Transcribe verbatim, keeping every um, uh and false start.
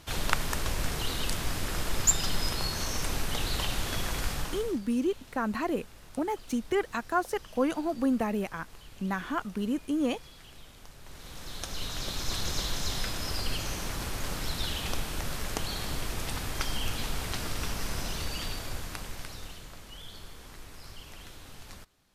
ᱤᱧ ᱵᱤᱨᱤᱫ ᱠᱟᱸᱫᱷᱟ ᱨᱮ ᱚᱱᱟ ᱪᱤᱛᱟᱹᱨ ᱟᱸᱠᱟᱣ ᱥᱮᱫ ᱠᱚᱭᱚᱜ ᱦᱚᱸ ᱵᱟᱹᱧ ᱫᱟᱲᱮᱭᱟᱜᱼᱟ ᱾ ᱱᱟᱦᱟᱜ ᱵᱤᱨᱤᱫ ᱤᱧᱮ